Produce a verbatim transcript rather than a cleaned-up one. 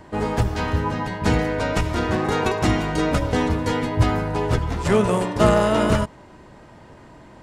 Yolunda